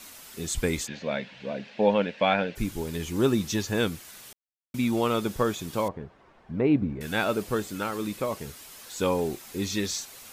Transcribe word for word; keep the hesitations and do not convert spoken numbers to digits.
in spaces like like four hundred, five hundred people, and it's really just him, maybe one other person talking, maybe, and that other person not really talking. So it's just